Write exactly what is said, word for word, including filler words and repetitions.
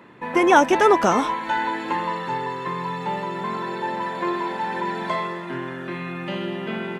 手に開けたのか？